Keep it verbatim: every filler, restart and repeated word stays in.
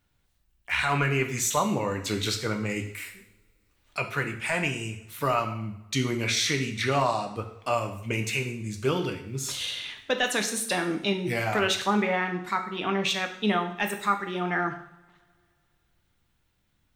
how many of these slumlords are just going to make a pretty penny from doing a shitty job of maintaining these buildings. But that's our system in yeah. British Columbia and property ownership. You know, as a property owner,